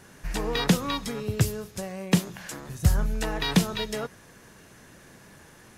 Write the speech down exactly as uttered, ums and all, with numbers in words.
for the real thing, 'cause I'm not coming up.